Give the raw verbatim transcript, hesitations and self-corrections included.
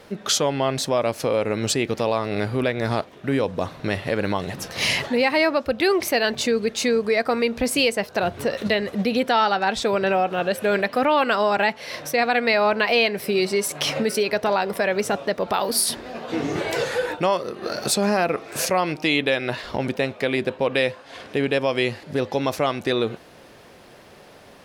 Som ansvarar för musik och talang, hur länge har du jobbat med evenemanget? Jag har jobbat på Dunk sedan tjugo tjugo. Jag kom in precis efter att den digitala versionen ordnades då under coronaåret. Så jag har varit med och ordnat en fysisk musik och talang före vi satte på paus. Nå, så här framtiden, om vi tänker lite på det, det är ju det vad vi vill komma fram till.